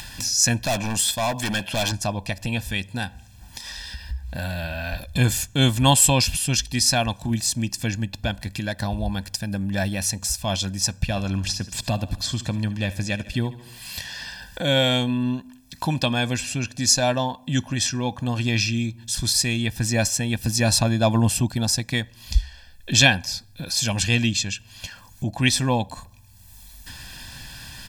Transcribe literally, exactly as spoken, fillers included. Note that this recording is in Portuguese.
sentados no sofá, obviamente toda a gente sabe o que é que tinha feito, não é? Uh, houve, houve não só as pessoas que disseram que o Will Smith fez muito bem porque aquilo é que é um homem que defende a mulher e é assim que se faz, ele disse a piada, ele merecia ser votada porque se fosse que a minha mulher fazia era pior. Um, como também houve as pessoas que disseram e o Chris Rock não reagia, se fosse ia fazer assim, ia fazer assado e dava-lhe um suco e não sei o quê. Gente, sejamos realistas, o Chris Rock